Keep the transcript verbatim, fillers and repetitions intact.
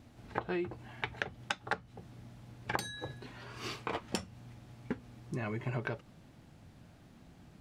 tight. Now we can hook up